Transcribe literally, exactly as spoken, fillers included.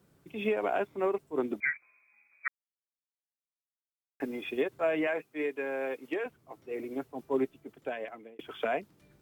Politici hebben uitgenodigd voor een debat georganiseerd, waar juist weer de jeugdafdelingen van politieke partijen aanwezig zijn.